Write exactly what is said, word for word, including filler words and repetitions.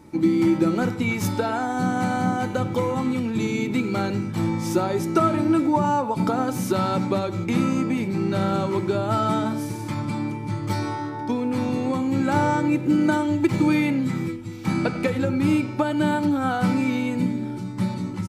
Bidang artista at ako ang iyong leading man sa istoryang nagwawakas sa pag-ibig na wagas. Puno ang langit ng bituin at kay lamig pa ng hangin.